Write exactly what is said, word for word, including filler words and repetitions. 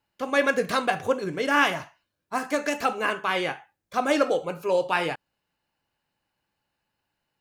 ทำไมมันถึงทำแบบคนอื่นไม่ได้อ่ะอ่ะแค่แค่ทำงานไปอ่ะทำให้ระบบมันโฟลว์ไปอ่ะ